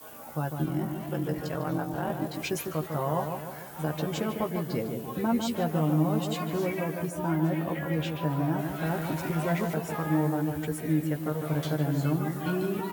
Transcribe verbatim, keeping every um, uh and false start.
Dokładnie. Będę chciała naprawić wszystko to, za czym się opowiedzieli. Mam świadomość, było to opisane w obwieszczeniach, tak, i w tych zarzutach sformułowanych przez inicjatorów referendum i